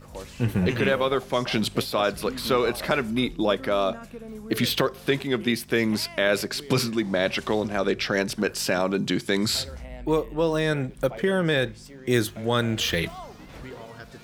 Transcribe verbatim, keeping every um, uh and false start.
Mm-hmm. It could have other functions besides, like, so it's kind of neat, like, uh, if you start thinking of these things as explicitly magical and how they transmit sound and do things. Well, well, and a pyramid is one shape.